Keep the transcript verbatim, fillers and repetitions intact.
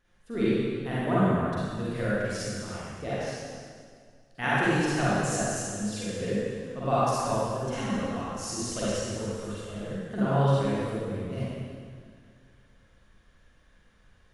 three. And one warrant, new characters can find and get. After these talent sets have been distributed, a box called the talent box is placed before the first player, and all is ready for the rename.